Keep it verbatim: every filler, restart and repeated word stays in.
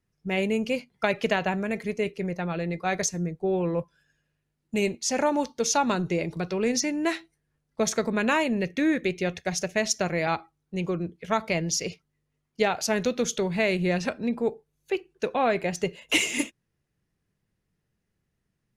meininki, kaikki tämä tämmöinen kritiikki, mitä mä olin niin kuin aikaisemmin kuullut, niin se romuttui saman tien, kun mä tulin sinne, koska kun mä näin ne tyypit, jotka sitä festaria niin kuin rakensi, ja sain tutustua heihin, ja se on niin kuin, vittu oikeasti.